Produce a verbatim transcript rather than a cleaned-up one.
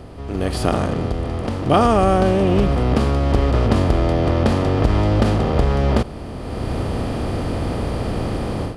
next time. Bye.